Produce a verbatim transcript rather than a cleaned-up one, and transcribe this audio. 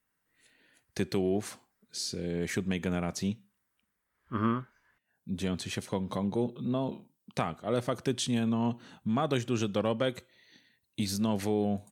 tytułów z siódmej generacji mhm. dziejący się w Hongkongu. No tak, ale faktycznie no, ma dość duży dorobek i znowu